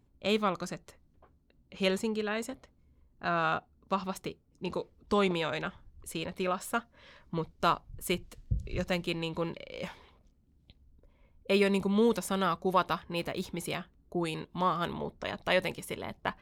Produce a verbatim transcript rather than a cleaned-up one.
ei-valkoiset helsinkiläiset ää, vahvasti niin kuin, toimijoina siinä tilassa, mutta sitten jotenkin niin kuin, ei ole niin kuin, muuta sanaa kuvata niitä ihmisiä kuin maahanmuuttajat, tai jotenkin silleen, että